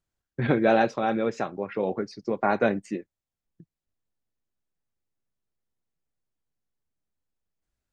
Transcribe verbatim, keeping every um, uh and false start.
原来从来没有想过说我会去做八段锦。